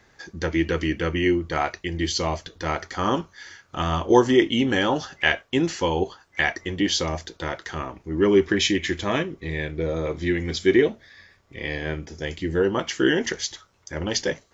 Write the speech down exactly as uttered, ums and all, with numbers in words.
w w w dot indusoft dot com, uh, or via email at info at indusoft dot com. We really appreciate your time and uh, viewing this video, and thank you very much for your interest. Have a nice day.